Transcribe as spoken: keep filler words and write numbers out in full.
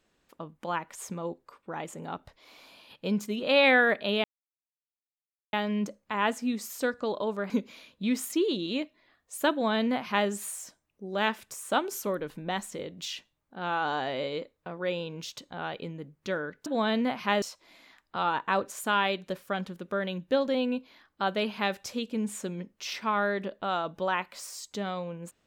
of black smoke rising up into the air. And, and as you circle over, you see someone has left some sort of message uh, arranged uh, in the dirt. One has uh, outside the front of the burning building, uh, they have taken some charred uh, black stones